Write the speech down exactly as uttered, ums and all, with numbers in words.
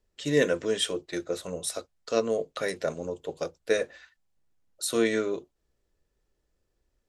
綺麗な文章っていうか、その作家の書いたものとかって、そういう